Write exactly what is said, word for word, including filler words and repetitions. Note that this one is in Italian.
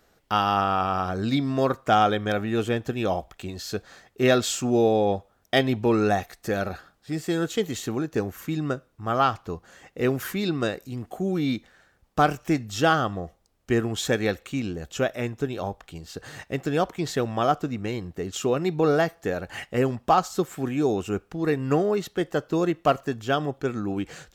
all'immortale, meraviglioso Anthony Hopkins e al suo Hannibal Lecter. Silenzio degli Innocenti, se volete, è un film malato, è un film in cui parteggiamo per un serial killer, cioè Anthony Hopkins. Anthony Hopkins è un malato di mente, il suo Hannibal Lecter è un pazzo furioso, eppure noi spettatori parteggiamo per lui,